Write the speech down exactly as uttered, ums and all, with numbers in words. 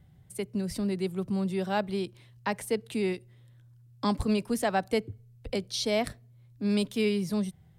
cette notion de développement durable et acceptent qu'en premier coup, ça va peut-être être cher, mais qu'ils ont